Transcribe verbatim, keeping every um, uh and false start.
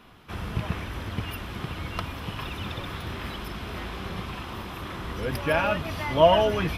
Good job. Slowly